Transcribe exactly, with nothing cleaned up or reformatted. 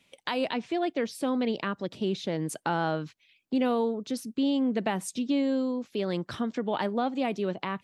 I, I feel like there's so many applications of, you know, just being the best you, feeling comfortable. I love the idea with act